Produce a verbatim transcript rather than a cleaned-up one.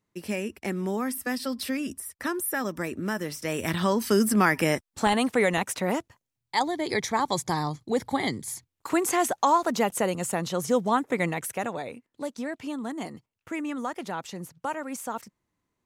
cake, and more special treats. Come celebrate Mother's Day at Whole Foods Market. Planning for your next trip? Elevate your travel style with Quince. Quince has all the jet-setting essentials you'll want for your next getaway, like European linen, premium luggage options, buttery soft...